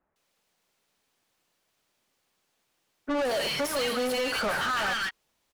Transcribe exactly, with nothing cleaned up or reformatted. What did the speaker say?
对，所以我觉得有点可怕了。